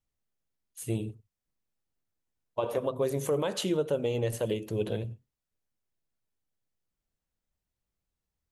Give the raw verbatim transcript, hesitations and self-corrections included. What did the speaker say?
sim. Pode ser uma coisa informativa também nessa leitura, né?